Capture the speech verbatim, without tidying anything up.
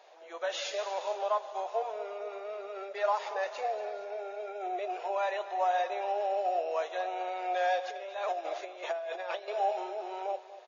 يبشرهم ربهم برحمة منه ورضوان وجنات لهم فيها نعيم